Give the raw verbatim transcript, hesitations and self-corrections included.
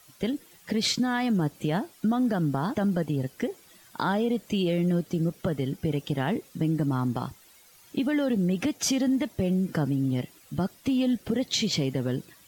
கிருஷ்ணாய மத்யா மங்கம்பா தம்பதியருக்கு ஆயிரத்தி எழுநூற்றி முப்பதில் பிறக்கிறாள் வெங்கமாம்பா. இவள் ஒரு மிகச்சிறந்த பெண் கவிஞர், பக்தியில் புரட்சி செய்தவள்,